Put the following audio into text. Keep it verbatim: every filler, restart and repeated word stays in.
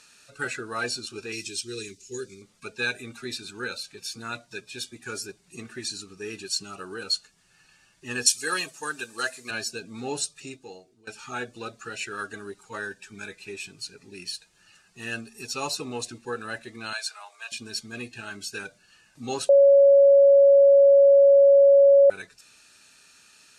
Pressure rises with age is really important, but that increases risk. It's not that just because it increases with age, it's not a risk. And it's very important to recognize that most people with high blood pressure are going to require two medications at least. And it's also most important to recognize, and I'll mention this many times, that most